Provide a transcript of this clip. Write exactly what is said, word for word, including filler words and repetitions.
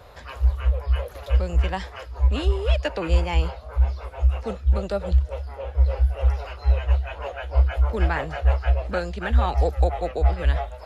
เบิ่งทีละนี่ตะตุ่ใหญ่ๆพุ่นเบิ่งตัวพุ่นพุ่นบานเบิ่งที่มันห่ออบอบอบอบอยู่นะ